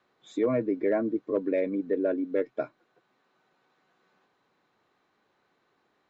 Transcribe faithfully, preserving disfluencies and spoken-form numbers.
soluzione dei grandi problemi della libertà.